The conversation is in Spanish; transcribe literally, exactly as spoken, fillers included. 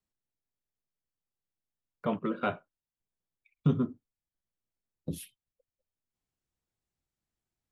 compleja.